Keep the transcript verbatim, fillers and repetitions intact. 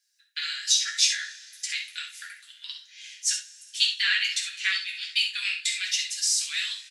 uh, structure type of vertical wall. So keep that into account. We won't be going too much into soil.